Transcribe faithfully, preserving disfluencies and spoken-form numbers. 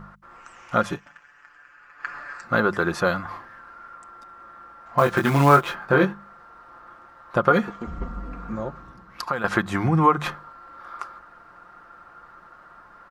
Ah si. Ah, il va te la laisser rien. Oh, il fait du moonwalk, t'as vu? T'as pas vu? Non. Oh, il a fait du moonwalk.